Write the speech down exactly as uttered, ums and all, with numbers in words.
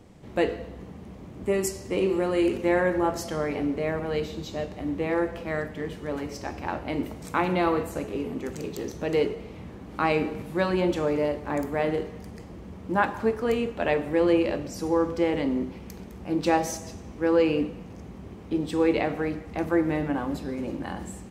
But those, they really, their love story and their relationship and their characters really stuck out. And I know it's like eight hundred pages, but it, I really enjoyed it. I read it, not quickly, but I really absorbed it and, and just really enjoyed every, every moment I was reading this.